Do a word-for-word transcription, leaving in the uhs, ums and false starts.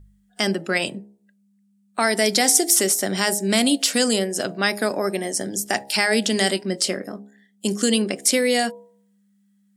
and the brain. Our digestive system has many trillions of microorganisms that carry genetic material, including bacteria,